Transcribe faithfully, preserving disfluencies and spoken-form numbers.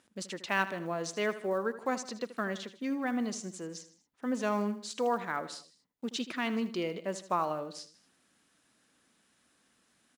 Mister Tappan was, therefore, requested to furnish a few reminiscences from his own storehouse, which he kindly did as follows.